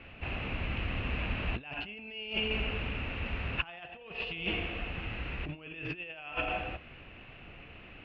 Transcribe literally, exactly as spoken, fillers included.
lakini hayatoshi kumwelezea